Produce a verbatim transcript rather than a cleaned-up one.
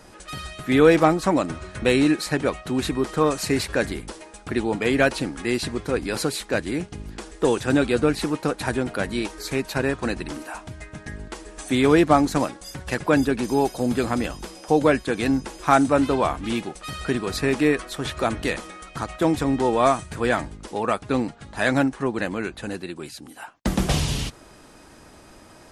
브이오에이 방송은 매일 새벽 두 시부터 세 시까지, 그리고 매일 아침 네 시부터 여섯 시까지, 또 저녁 여덟 시부터 자정까지 세 차례 보내드립니다. 브이오에이 방송은 객관적이고 공정하며 포괄적인 한반도와 미국 그리고 세계 소식과 함께 각종 정보와 교양, 오락 등 다양한 프로그램을 전해드리고 있습니다.